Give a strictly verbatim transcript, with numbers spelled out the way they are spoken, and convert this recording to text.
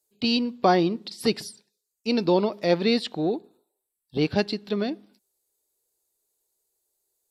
तीन point six इन दोनों average को रेखा चित्र में